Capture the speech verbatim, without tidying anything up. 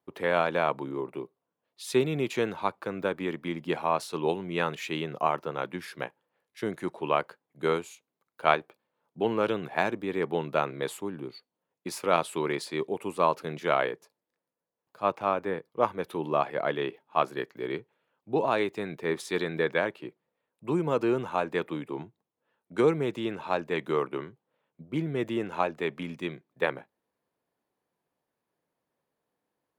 Teala buyurdu: Senin için hakkında bir bilgi hasıl olmayan şeyin ardına düşme. Çünkü kulak, göz, kalp, bunların her biri bundan mesuldür. İsra suresi otuz altıncı ayet. Katade rahmetullahi aleyh hazretleri bu ayetin tefsirinde der ki, duymadığın halde duydum, görmediğin halde gördüm, bilmediğin halde bildim deme.